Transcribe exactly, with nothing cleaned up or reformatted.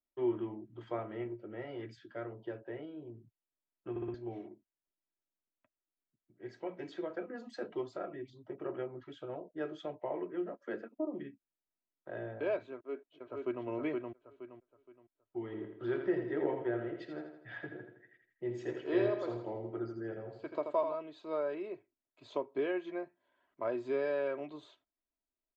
do, do, do Flamengo também, eles ficaram aqui até em, no mesmo. Eles, eles ficam até no mesmo setor, sabe? Eles não têm problema muito com isso, não. E a do São Paulo, eu já fui até no Morumbi. É, É, já foi, já já foi, foi no já Morumbi? foi no, já foi no, já foi no... Foi. O Cruzeiro perdeu, obviamente, né? A gente sempre É, perde pro rapaz, São Paulo no Brasileirão. você tá falando isso aí, que só perde, né? Mas é um dos